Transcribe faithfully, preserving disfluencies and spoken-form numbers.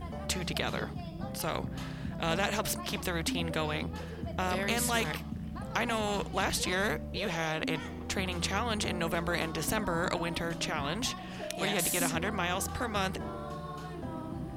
two together. So uh, that helps keep the routine going. Um, Very and smart. Like, I know last year you had a training challenge in November and December, a winter challenge, where yes. you had to get one hundred miles per month